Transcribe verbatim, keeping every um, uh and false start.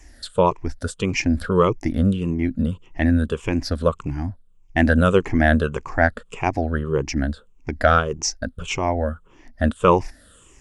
fought with distinction throughout the Indian Mutiny and in the defense of Lucknow, and another commanded the crack cavalry regiment, the Guides, at Peshawar, and fell